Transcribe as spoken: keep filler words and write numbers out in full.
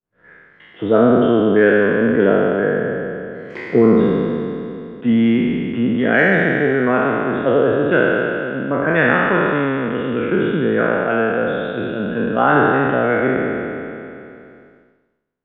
zusammen und die, die, die eigentliche Nummer, also es ist ja, man kann ja nachvollziehen, das unterstützen wir ja auch alle, dass es ein zentrales Endlager gibt.